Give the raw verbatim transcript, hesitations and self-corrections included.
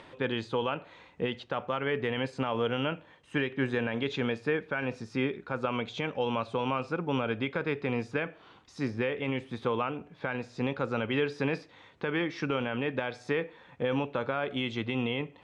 derecesi olan e, kitaplar ve deneme sınavlarının sürekli üzerinden geçilmesi fen lisesi kazanmak için olmazsa olmazdır. Bunlara dikkat ettiğinizde siz de en üst lise olan fen lisesini kazanabilirsiniz. Tabii şu da önemli, dersi e, mutlaka iyice dinleyin.